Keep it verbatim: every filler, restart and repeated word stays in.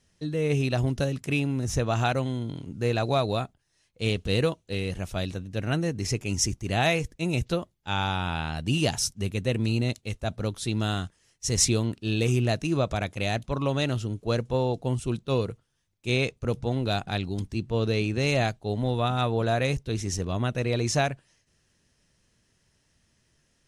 y la Junta del C R I M se bajaron de la guagua, eh, pero eh, Rafael Tatito Hernández dice que insistirá en esto a días de que termine esta próxima sesión legislativa para crear por lo menos un cuerpo consultor que proponga algún tipo de idea, cómo va a volar esto y si se va a materializar.